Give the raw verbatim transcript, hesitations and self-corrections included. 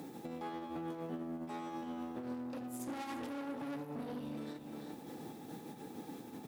It's like you're with me.